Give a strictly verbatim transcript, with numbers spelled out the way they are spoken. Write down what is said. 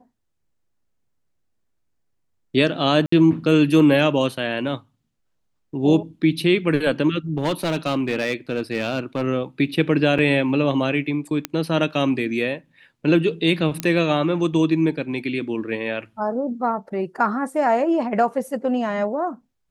यार आज कल जो नया बॉस आया है ना, वो पीछे ही पड़ जाता है। मतलब बहुत सारा काम दे रहा है एक तरह से यार, पर पीछे पड़ जा रहे हैं। मतलब हमारी टीम को इतना सारा काम दे दिया है। मतलब जो एक हफ्ते का काम है वो दो दिन में करने के लिए बोल रहे हैं यार। अरे बाप रे, कहाँ से आया ये? हेड ऑफिस से तो नहीं आया हुआ?